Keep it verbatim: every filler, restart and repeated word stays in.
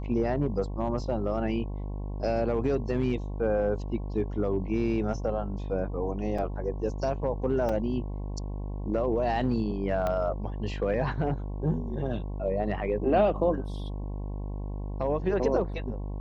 بشكل يعني بسمعه مثلا لو انا ايه، آه لو جه قدامي في في تيك توك، لو جه مثلا في في اغنيه والحاجات دي. بس تعرف هو كل اغانيه اللي هو يعني آه، محن شويه او يعني حاجات لا من خالص هو في كده خالص. وكده.